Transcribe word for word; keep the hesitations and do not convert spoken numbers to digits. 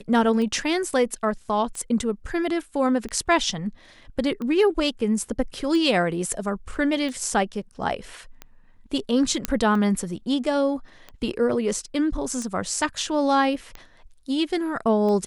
It not only translates our thoughts into a primitive form of expression, but it reawakens the peculiarities of our primitive psychic life. The ancient predominance of the ego, the earliest impulses of our sexual life, even our old